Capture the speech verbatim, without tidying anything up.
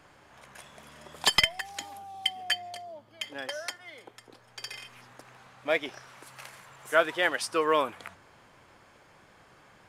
Nice. Mikey, grab the camera, still rolling.